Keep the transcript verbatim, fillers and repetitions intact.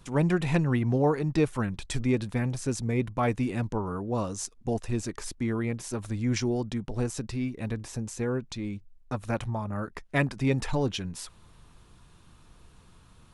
rendered Henry more indifferent to the advances made by the emperor was both his experience of the usual duplicity and insincerity of that monarch, and the intelligence